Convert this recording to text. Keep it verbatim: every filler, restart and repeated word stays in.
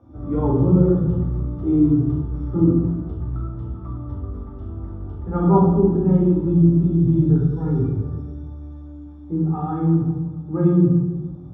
Your word is truth. In our gospel today, we see Jesus praying, his eyes raised